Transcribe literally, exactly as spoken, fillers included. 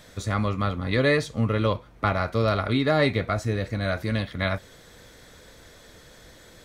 seamos más mayores, un reloj para toda la vida y que pase de generación en generación.